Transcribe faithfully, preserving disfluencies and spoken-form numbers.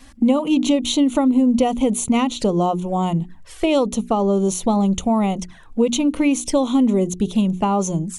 No Egyptian from whom death had snatched a loved one failed to follow the swelling torrent, which increased till hundreds became thousands.